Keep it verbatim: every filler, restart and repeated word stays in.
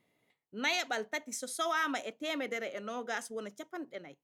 Nayaɓal tati so sowama e temedere e nogas wona capanɗe nayyi.